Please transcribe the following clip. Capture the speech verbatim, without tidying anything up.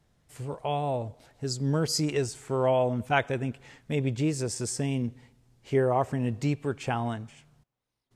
For all. His mercy is for all. In fact, I think maybe Jesus is saying here, offering a deeper challenge.